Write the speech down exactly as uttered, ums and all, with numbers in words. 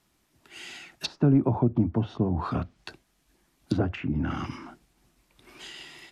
Jste-li ochotní poslouchat, začínám.